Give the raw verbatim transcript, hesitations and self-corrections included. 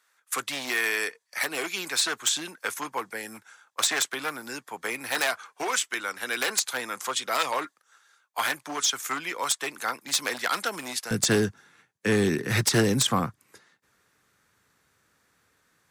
Fordi øh, han er jo ikke en, der sidder på siden af fodboldbanen og ser spillerne nede på banen. Han er hovedspilleren, han er landstræneren for sit eget hold, og han burde selvfølgelig også dengang, ligesom alle de andre minister, have taget, øh, have taget ansvar.